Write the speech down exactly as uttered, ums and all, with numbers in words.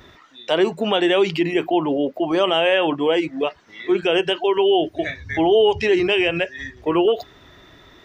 Tariu kuma rĩrĩa ũingĩrire kũndũ gũkũ we ona we ũndũ ũraigua ũikarĩte kũndũ gũkũ kũrũ gũtirĩ inegene kũndũ gũkũ